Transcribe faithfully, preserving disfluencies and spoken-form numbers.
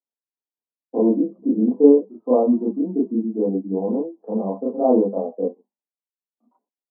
Eine wichtige Hilfe vor allem für blinde Regionen kann auch das Radio darstellen.